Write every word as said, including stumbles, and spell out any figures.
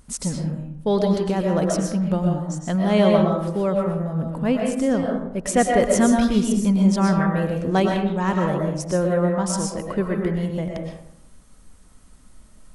Instantly, folding together like something boneless, and lay along the floor for a moment quite still, except that some piece in his armor made a light rattling as though there were muscles that quivered beneath it.